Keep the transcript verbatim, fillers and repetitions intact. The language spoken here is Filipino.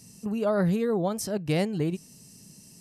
We are here once again, ladies.